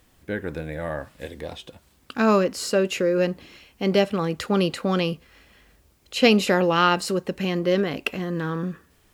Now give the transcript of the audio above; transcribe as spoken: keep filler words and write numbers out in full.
bigger than they are at Augusta. Oh, it's so true. And, and definitely twenty twenty changed our lives with the pandemic. And um,